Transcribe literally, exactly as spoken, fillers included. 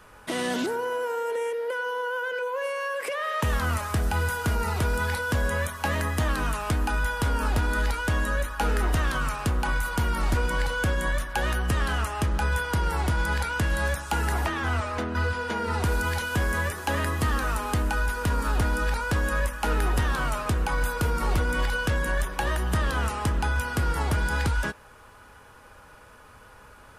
And on and on we'll go.